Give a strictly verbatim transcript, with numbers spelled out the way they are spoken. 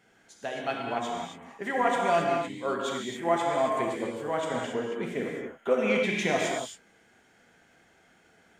that you might be watching me. If you're watching me on YouTube, or excuse me, if you're watching me on Facebook, if you're watching me on Twitter, do me a favor. Go to the YouTube channel.